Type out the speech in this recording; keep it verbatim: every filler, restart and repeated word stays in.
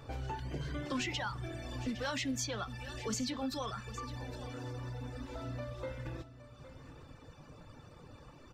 董事长，你不要生气了，我先去工作了。我先去工作了。